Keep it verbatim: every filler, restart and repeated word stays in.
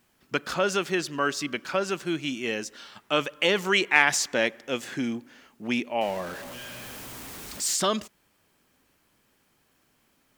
because of his mercy, because of who he is, of every aspect of who we are. Something